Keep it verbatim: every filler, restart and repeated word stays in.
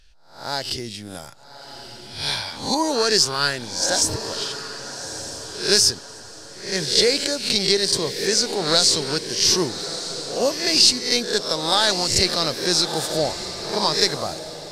I kid you not. Who or what is lying? That's the question. Listen, if Jacob can get into a physical wrestle with the truth, what makes you think that the lie won't take on a physical form? Come on, think about it.